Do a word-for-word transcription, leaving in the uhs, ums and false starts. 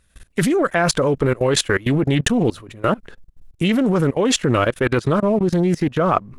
If you were asked to open an oyster, you would need tools, would you not? Even with an oyster knife, it is not always an easy job.